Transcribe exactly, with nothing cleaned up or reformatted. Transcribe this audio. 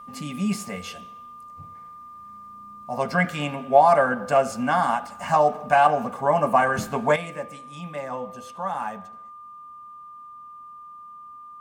T V station. Although drinking water does not help battle the coronavirus the way that the email described,